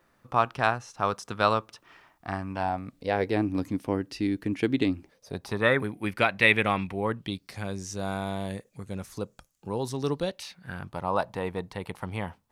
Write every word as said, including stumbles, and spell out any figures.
podcast, how it's developed. And um, yeah, again, looking forward to contributing. So today we, we've got David on board because uh, we're going to flip roles a little bit, uh, but I'll let David take it from here.